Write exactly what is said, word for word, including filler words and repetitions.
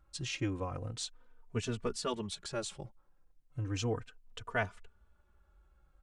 eschew violence, which is but seldom successful, and resort to craft.